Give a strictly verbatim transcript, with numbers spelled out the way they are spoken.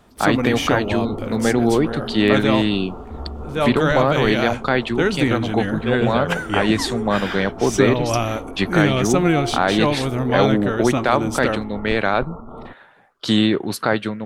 Aí tem o Kaiju número oito, que ele vira humano, ele é um Kaiju que entra no corpo de um humano, aí esse humano ganha poderes de Kaiju, aí ele é o oitavo Kaiju numerado, que os Kaiju